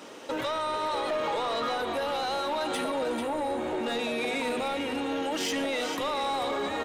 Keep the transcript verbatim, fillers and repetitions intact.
وغدا وجهه نيرا مشرقا